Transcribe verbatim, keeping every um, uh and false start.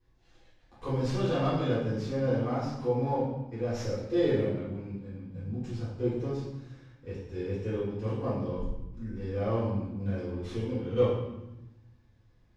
comenzó llamando la atención además cómo era certero en, algún, en, en muchos aspectos este, este locutor cuando le daba un, una devolución del reloj.